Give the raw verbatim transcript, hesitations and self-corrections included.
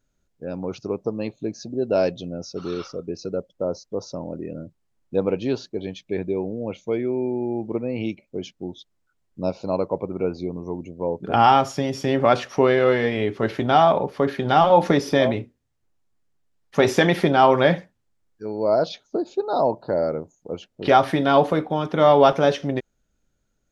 É, mostrou também flexibilidade, né? Saber, saber se adaptar à situação ali, né? Lembra disso? Que a gente perdeu um, acho que foi o Bruno Henrique que foi expulso na final da Copa do Brasil, no jogo de volta. Ah, sim, sim. Acho que foi, foi final, foi final ou foi semi? Foi semifinal, né? Eu acho que foi final, cara. Acho que foi... Que a final foi contra o Atlético Mineiro.